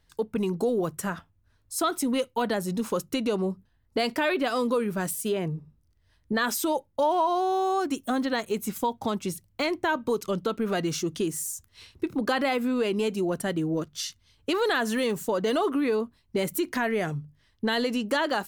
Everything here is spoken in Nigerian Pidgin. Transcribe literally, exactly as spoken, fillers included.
opening go water. Something wey others dey do for stadium o, then carry their own go River Seine. Na so all the one hundred eighty-four countries enter boat on top river dey showcase. People gather everywhere near the water dey watch. Even as rain fall, dem no gree o, dem still carry am. Na Lady Gaga